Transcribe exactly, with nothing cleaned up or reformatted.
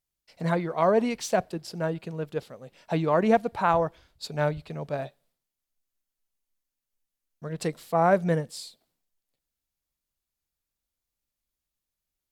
And how you're already accepted, so now you can live differently. How you already have the power, so now you can obey. We're going to take five minutes